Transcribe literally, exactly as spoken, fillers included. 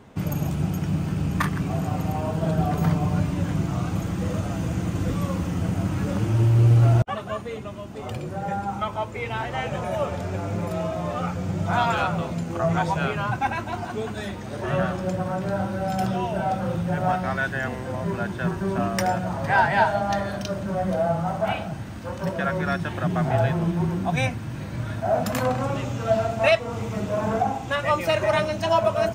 Kopi na ini dulu. Ah, lihat tuh prokesnya. Hebat kali ada yang mau belajar bisa. Ya, ya. Ini kira-kira aja berapa mili itu? Oke. Trip. Nah, konser kurang kenceng apa kenceng?